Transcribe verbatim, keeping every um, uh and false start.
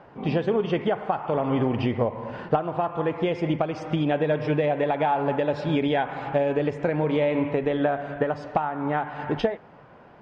Cioè, se uno dice chi ha fatto l'anno liturgico, l'hanno fatto le chiese di Palestina, della Giudea, della Galles, della Siria, eh, dell'Estremo Oriente, del, della Spagna, cioè